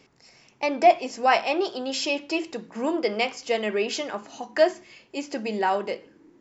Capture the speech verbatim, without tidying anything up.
And that is why any initiative to groom the next generation of hawkers is to be lauded